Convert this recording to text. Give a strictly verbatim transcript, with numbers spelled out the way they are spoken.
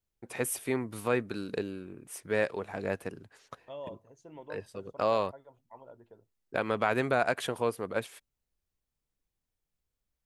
تحس فيهم بفايب ال- السباق والحاجات ال... اه تحس الموضوع الإصابة. بتتفرج على اه حاجه مش معموله قبل كده. لما بعدين بقى اكشن خالص، ما بقاش